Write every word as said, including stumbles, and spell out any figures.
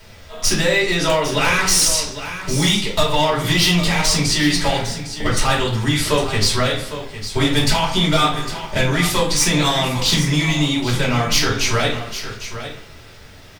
Today is our last week of our vision casting series called, or titled Refocus, right? We've been talking about and refocusing on community within our church, right?